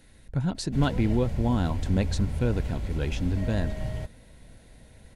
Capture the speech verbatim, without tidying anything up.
Perhaps it might be worthwhile to make some further calculations in bed.